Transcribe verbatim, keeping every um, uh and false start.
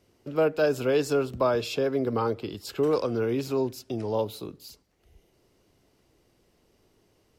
Advertise razors by shaving a monkey. It's cruel and results in lawsuits.